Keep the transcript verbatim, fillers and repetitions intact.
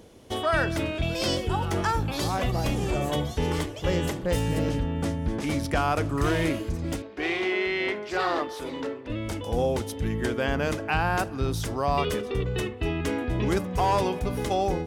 First. Me. Oh, oh. I'd like to go. Please pick me. He's got a great big Johnson. Oh, it's bigger than an Atlas rocket. With all of the four